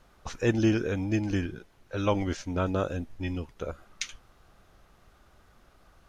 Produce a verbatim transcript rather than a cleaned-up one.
of Enlil and Ninlil, along with Nanna and Ninurta.